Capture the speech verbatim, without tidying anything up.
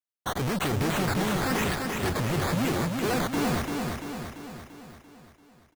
To book your business, it's just you, like you.